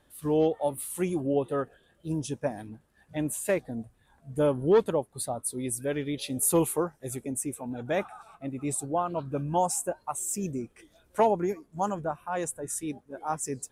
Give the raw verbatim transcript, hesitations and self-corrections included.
flow of free water in Japan. And second, the water of Kusatsu is very rich in sulfur, as you can see from my back, and it is one of the most acidic, probably one of the highest acid, acid